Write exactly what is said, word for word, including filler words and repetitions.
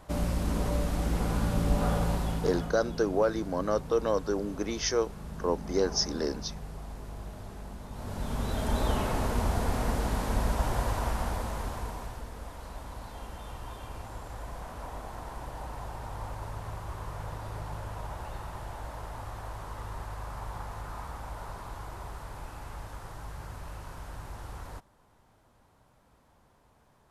El canto igual y monótono de un grillo rompía el silencio.